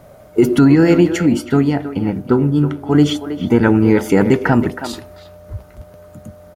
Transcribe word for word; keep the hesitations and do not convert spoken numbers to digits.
Estudió Derecho e Historia en el Downing College de la Universidad de Cambridge.